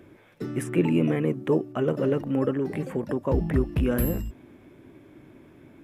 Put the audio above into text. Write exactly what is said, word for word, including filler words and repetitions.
इसके लिए मैंने दो अलग अलग मॉडलों की फ़ोटो का उपयोग किया है।